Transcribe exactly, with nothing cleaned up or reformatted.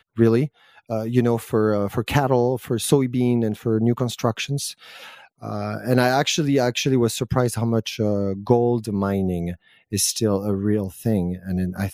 really, uh, you know, for uh, for cattle, for soybean, and for new constructions. Uh, and I actually actually was surprised how much uh, gold mining is still a real thing. And then I